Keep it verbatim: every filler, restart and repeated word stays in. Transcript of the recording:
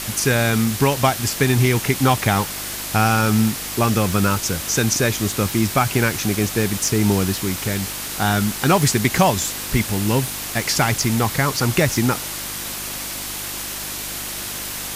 It um, brought back the spinning heel kick knockout. Um, Lando Vannata, sensational stuff. He's back in action against David Seymour this weekend. Um, and obviously because people love exciting knockouts, I'm guessing that